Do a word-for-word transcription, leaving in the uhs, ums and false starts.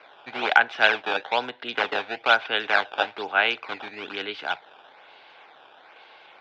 Die Anzahl der Chormitglieder der Wupperfelder Kantorei kontinuierlich ab.